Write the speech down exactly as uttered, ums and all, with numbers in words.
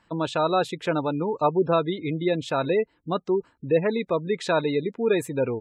ತಮ್ಮ ಶಾಲಾ ಶಿಕ್ಷಣವನ್ನು ಅಬುಧಾಬಿ ಇಂಡಿಯನ್ ಶಾಲೆ ಮತ್ತು ದೆಹಲಿ ಪಬ್ಲಿಕ್ ಶಾಲೆಯಲ್ಲಿ ಪೂರೈಸಿದರು.